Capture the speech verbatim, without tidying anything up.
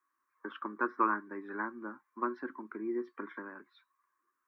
Els comtats d'Holanda i Zelanda van ser conquerides pels rebels.